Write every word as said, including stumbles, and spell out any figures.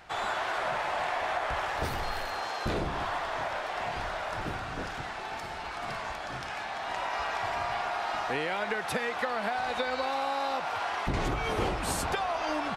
The Undertaker has him up. Tombstone